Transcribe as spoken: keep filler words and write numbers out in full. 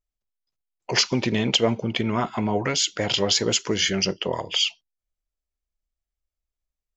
Els continents van continuar a moure's vers les seves posicions actuals.